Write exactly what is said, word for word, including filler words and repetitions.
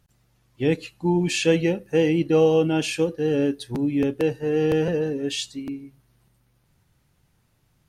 یک گوشه پیدا نشده توی بهشتی